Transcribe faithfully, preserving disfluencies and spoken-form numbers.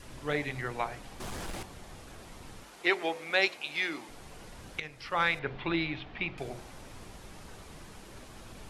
great in your life. It will make you, in trying to please people,